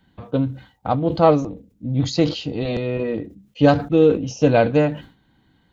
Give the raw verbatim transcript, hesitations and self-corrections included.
baktım. Ya bu tarz yüksek e, fiyatlı hisselerde